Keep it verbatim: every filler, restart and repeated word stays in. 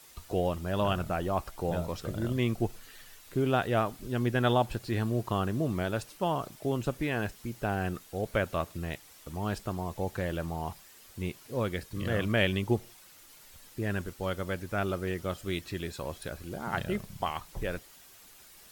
jatkoon, meillä on aina tämä jatkoon, ja, koska kyllä, niin kuin, kyllä ja, ja miten ne lapset siihen mukaan, niin mun mielestä vaan, kun sä pienestä pitäen opetat ne maistamaan, kokeilemaan, niin oikeasti Joo. meillä, meillä niin kuin pienempi poika veti tällä viikolla sweet chili saucea, silleen, ää, tippaa, tiedät,